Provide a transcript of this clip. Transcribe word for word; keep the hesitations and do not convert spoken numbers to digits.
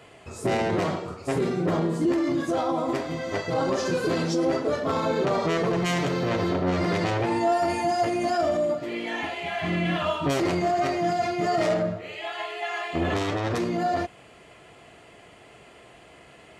Szívnak, szívnak zúza, de most a szétcsókat vállalom. Jaj-jaj-jó, jaj-jaj-jó, jaj-jaj-jó, jaj-jaj-jó.